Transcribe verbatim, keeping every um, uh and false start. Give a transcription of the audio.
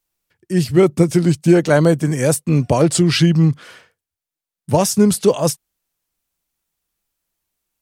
Ich würde natürlich dir gleich mal den ersten Ball zuschieben. Was nimmst du aus